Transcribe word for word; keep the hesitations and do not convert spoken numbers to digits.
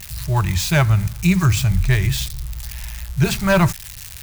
forty-seven Everson case. This metaphor